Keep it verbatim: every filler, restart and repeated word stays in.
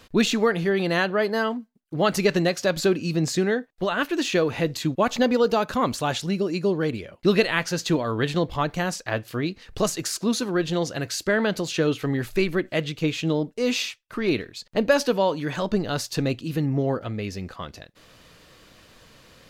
Wish you weren't hearing an ad right now? Want to get the next episode even sooner? Well, after the show, head to watchnebula.com slash Legal Eagle Radio. You'll get access to our original podcasts ad-free, plus exclusive originals and experimental shows from your favorite educational-ish creators. And best of all, you're helping us to make even more amazing content.